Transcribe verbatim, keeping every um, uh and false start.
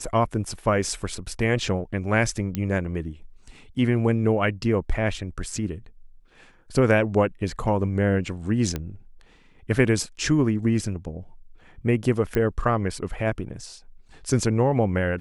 often suffice for substantial and lasting unanimity, even when no ideal passion preceded. So that what is called a marriage of reason, if it is truly reasonable, may give a fair promise of happiness, since a normal marriage